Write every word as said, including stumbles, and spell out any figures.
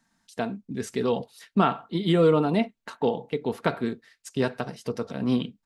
きたんですけど、まあ、いろいろなね、過去、結構深く付き合った人とかに、